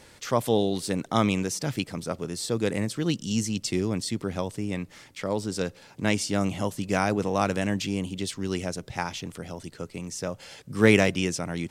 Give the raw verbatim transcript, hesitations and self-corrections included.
truffles, and I mean, the stuff he comes up with is so good, and it's really easy too, and super healthy. And Charles is a nice, young, healthy guy with a lot of energy, and he just really has a passion for healthy cooking. So great ideas on our YouTube.